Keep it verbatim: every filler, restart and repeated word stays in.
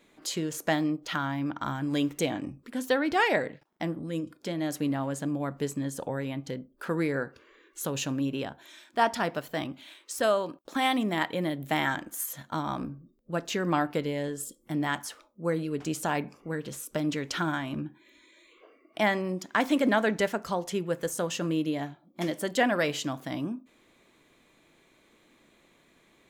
to spend time on LinkedIn because they're retired. And LinkedIn, as we know, is a more business-oriented career social media, that type of thing. So planning that in advance, um, what your market is, and that's where you would decide where to spend your time. And I think another difficulty with the social media, and it's a generational thing,